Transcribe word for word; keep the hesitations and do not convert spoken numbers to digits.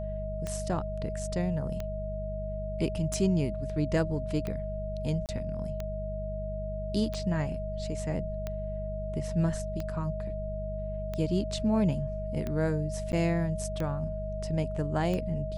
was stopped externally. It continued with redoubled vigor internally. Each night, she said, this must be conquered. Yet each morning it rose fair and strong to make the light and